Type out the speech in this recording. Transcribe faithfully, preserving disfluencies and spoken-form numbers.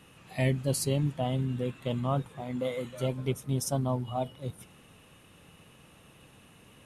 At the same time, they cannot find an exact definition of what a